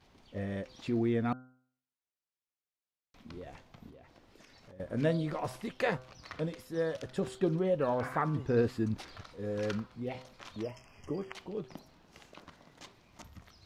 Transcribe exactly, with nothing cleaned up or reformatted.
uh, chewy and yeah, yeah. Uh, and then you got a sticker, and it's uh, a Tusken Raider or a Sand Person. Um, yeah, yeah, good, good.